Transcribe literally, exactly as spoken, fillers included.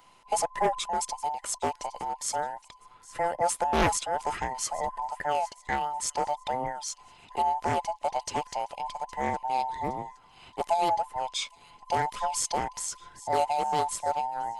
His approach must have been expected and observed, for it was the master of the house who opened the great iron-studded doors and invited the detective into the proud main hall, at the end of which, down three steps, lay the immense living room.